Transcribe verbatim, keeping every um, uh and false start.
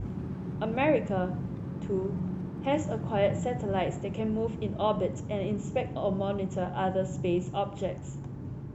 America too has acquired satellites that can move in orbit and inspect or monitor other space objects